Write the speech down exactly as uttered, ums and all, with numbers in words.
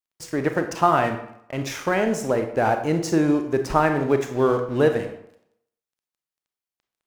history, a different time, and translate that into the time in which we're living.